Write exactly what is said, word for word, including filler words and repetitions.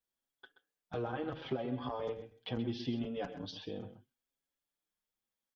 A line of flame high can be seen in the atmosphere.